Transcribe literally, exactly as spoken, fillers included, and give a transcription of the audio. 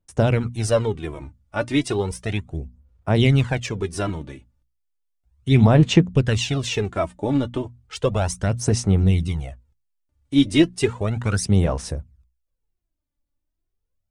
старым и занудливым, ответил он старику. А я не хочу быть занудой. И мальчик потащил щенка в комнату, чтобы остаться с ним наедине. И дед тихонько рассмеялся.